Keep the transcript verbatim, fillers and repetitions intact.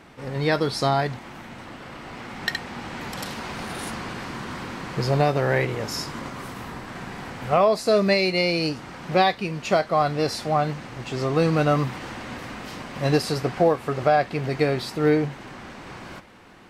And the other side is another radius. I also made a vacuum chuck on this one, which is aluminum, and this is the port for the vacuum that goes through.